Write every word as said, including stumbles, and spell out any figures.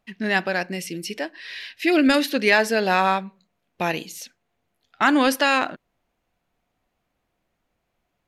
nu neapărat nesimțită. Fiul meu studiază la Paris. Anul ăsta